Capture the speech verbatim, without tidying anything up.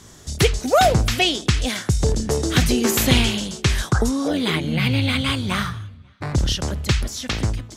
Groovy. How do you say? Ooh la la la la la la.